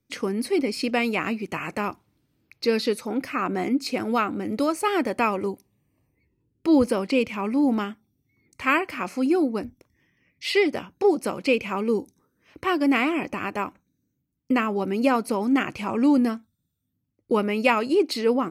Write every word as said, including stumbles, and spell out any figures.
纯粹的西班牙语答道：这是从卡门前往门多萨的道路。不走这条路吗？塔尔卡夫又问。是的，不走这条路，帕格奈尔答道。那我们要走哪条路呢？我们要一直往